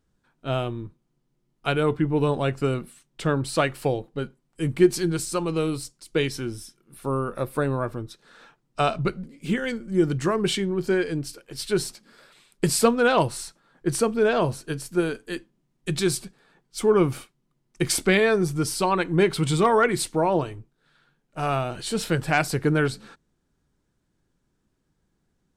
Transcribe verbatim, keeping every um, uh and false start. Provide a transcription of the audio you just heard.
Um, I know people don't like the term psych folk, but it gets into some of those spaces for a frame of reference. Uh, but hearing, you know, the drum machine with it, and it's just, it's something else. It's something else. It's the, it, it just sort of expands the sonic mix, which is already sprawling. Uh, it's just fantastic. And there's,